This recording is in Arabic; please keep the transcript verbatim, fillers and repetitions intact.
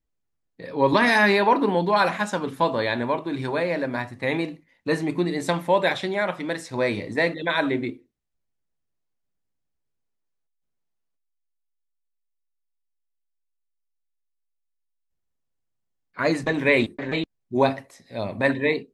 والله هي برضو الموضوع على حسب الفضا، يعني برضو الهوايه لما هتتعمل لازم يكون الانسان فاضي عشان يعرف يمارس هوايه، زي الجماعه اللي بي... عايز بال رايق، وقت اه بال رايق.